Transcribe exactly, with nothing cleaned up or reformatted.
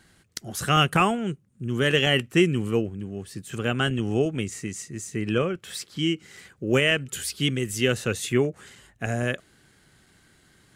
on se rend compte, nouvelle réalité, nouveau. nouveau. C'est-tu vraiment nouveau? Mais c'est, c'est, c'est là, tout ce qui est web, tout ce qui est médias sociaux. Euh,